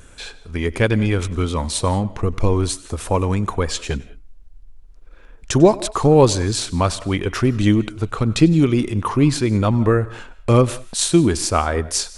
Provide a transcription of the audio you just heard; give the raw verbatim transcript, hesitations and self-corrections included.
The Academy of Besançon proposed the following question. To what causes must we attribute the continually increasing number of suicides?